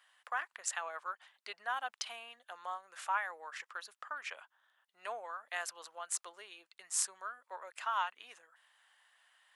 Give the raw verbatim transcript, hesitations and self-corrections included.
Practice, however, did not obtain among the fire worshippers of Persia, nor, as was once believed, in Sumer or Akkad either.